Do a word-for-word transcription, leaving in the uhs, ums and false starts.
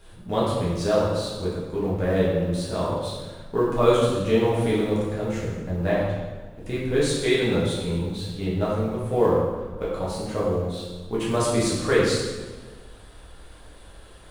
once been zealous, whether good or bad in themselves, were opposed to the general feeling of the country, and that, if he persevered in those schemes, he had nothing before him but constant troubles, which must be suppressed.